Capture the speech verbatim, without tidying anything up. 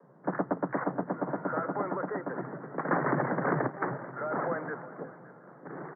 Hardpoint located. Hardpoint